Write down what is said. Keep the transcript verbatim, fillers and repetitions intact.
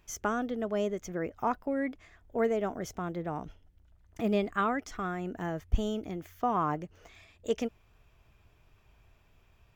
respond in a way that's very awkward, or they don't respond at all. And in our time of pain and fog, it can